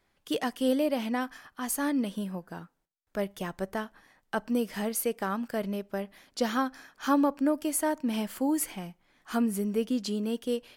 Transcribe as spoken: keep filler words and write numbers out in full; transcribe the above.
कि अकेले रहना आसान नहीं होगा, पर क्या पता अपने घर से काम करने पर, जहाँ हम अपनों के साथ महफूज हैं, हम जिंदगी जीने के